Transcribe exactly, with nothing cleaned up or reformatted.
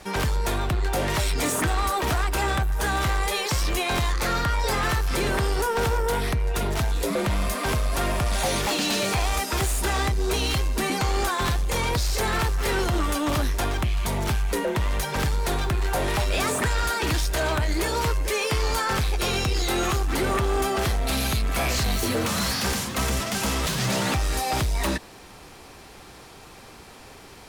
Ты снова говоришь мне I love you. И это с нами было дежавю. Я знаю, что любила и люблю. Дежавю.